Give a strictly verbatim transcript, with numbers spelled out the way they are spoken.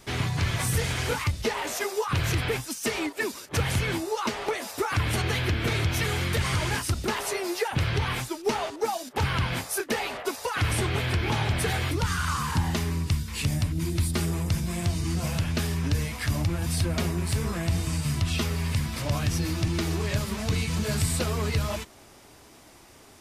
Sit back as you watch these pigs deceive you, dress you up with pride so they can beat you down as a passenger. Watch the world roll by, sedate the fire so we can multiply. Can you still remember they come at times to range, poison you with weakness so you're